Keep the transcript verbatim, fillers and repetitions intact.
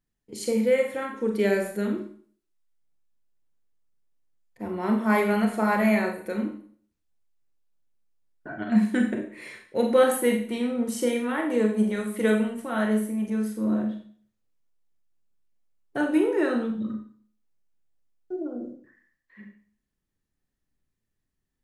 Şehre Frankfurt yazdım. Tamam. Hayvana fare yazdım. O bahsettiğim şey var diyor video. Firavun faresi videosu var. Ha, bilmiyor musun?